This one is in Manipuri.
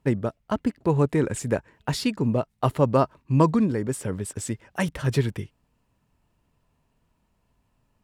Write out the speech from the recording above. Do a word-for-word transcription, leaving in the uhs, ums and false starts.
ꯂꯩꯕ ꯑꯄꯤꯛꯄ ꯍꯣꯇꯦꯜ ꯑꯁꯤꯗ ꯑꯁꯤꯒꯨꯝꯕ ꯑꯐꯕ ꯃꯒꯨꯟ ꯂꯩꯕ ꯁꯔꯚꯤꯁ ꯑꯁꯤ ꯑꯩ ꯊꯥꯖꯔꯨꯗꯦ!